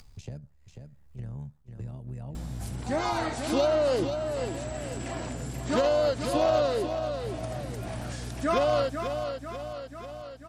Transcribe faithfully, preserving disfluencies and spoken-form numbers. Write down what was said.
Shep, Shep, you know, you know, we all, we all want to see George Floyd! George Floyd! George Floyd!